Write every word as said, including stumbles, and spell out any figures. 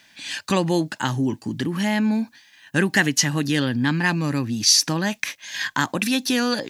Klobouk a hůlku druhému, rukavice hodil na mramorový stolek a odvětil,